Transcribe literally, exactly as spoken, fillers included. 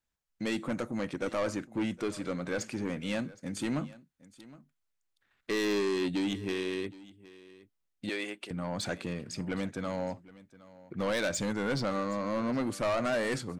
me di cuenta como de que trataba circuitos y las materias que se venían encima. Eh, yo dije, yo dije que no, o sea, que simplemente no, no era, ¿sí me entiendes? O sea, no, no, no no me gustaba nada de eso.